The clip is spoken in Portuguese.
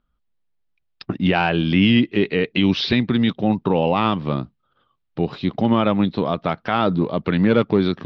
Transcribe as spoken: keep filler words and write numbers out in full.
E ali é, é, eu sempre me controlava, porque como eu era muito atacado, a primeira coisa que